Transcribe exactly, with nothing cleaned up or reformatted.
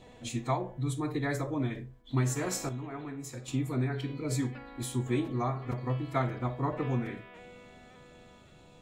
digital dos materiais da Bonéria. Mas essa não é uma iniciativa, né, aqui do Brasil. Isso vem lá da própria Itália, da própria Bonéria.